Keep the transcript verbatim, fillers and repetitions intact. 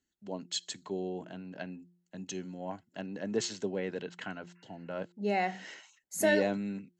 want to go and and and do more, and and this is the way that it's kind of turned out. Yeah. So the, um